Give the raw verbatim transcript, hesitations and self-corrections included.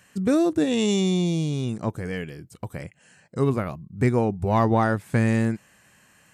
building. Okay, there it is. Okay. It was like a big old barbed wire fence.